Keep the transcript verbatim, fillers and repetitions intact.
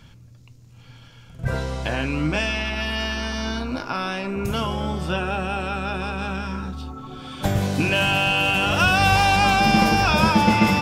And man, I know that now.